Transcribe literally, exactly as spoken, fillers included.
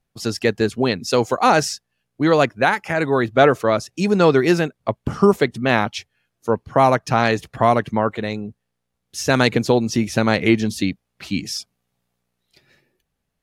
us get this win. So for us, we were like, that category is better for us, even though there isn't a perfect match for a productized product marketing, semi-consultancy, semi-agency piece.